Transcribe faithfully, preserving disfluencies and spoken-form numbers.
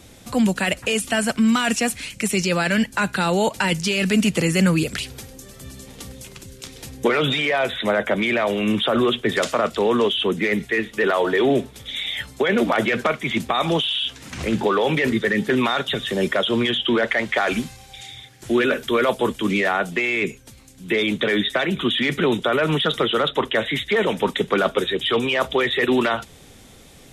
convocar estas marchas que se llevaron a cabo ayer veintitrés de noviembre. Buenos días, María Camila, un saludo especial para todos los oyentes de la W. Bueno, ayer participamos en Colombia en diferentes marchas. En el caso mío estuve acá en Cali, tuve la, tuve la oportunidad de, de entrevistar, inclusive y preguntarle a muchas personas por qué asistieron, porque pues la percepción mía puede ser una